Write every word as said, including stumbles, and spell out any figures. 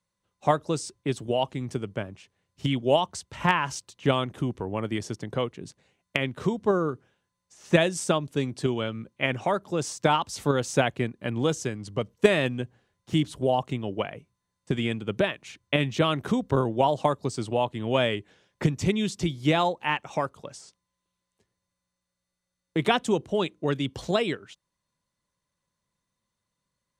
Harkless is walking to the bench. He walks past John Cooper, one of the assistant coaches, and Cooper says something to him, and Harkless stops for a second and listens, but then keeps walking away to the end of the bench. And John Cooper, while Harkless is walking away, continues to yell at Harkless. It got to a point where the players